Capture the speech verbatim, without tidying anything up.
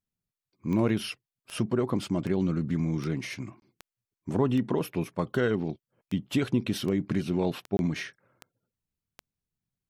Норрис с упреком смотрел на любимую женщину. Вроде и просто успокаивал, и техники свои призывал в помощь.